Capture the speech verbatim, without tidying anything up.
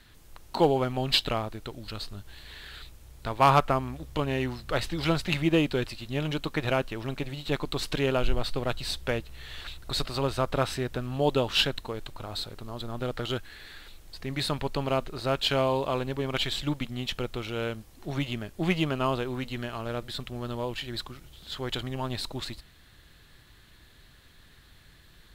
kovové monštrát, je to úžasné. Tá váha tam úplne, aj z tých, už len z tých videí to je cítiť, nielen, že to keď hráte, už len keď vidíte, ako to strieľa, že vás to vráti späť, ako sa to celé zatrasie, ten model, všetko, je to krása, je to naozaj nádhera, takže s tým by som potom rád začal, ale nebudem radšej sľúbiť nič, pretože uvidíme, uvidíme, naozaj uvidíme, ale rád by som tomu venoval určite svoj čas minimálne skúsiť.